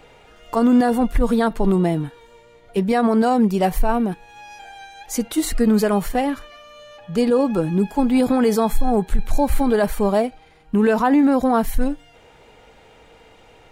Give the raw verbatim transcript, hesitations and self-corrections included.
quand nous n'avons plus rien pour nous-mêmes. Eh bien, mon homme, dit la femme, sais-tu ce que nous allons faire ? Dès l'aube, nous conduirons les enfants au plus profond de la forêt, nous leur allumerons un feu,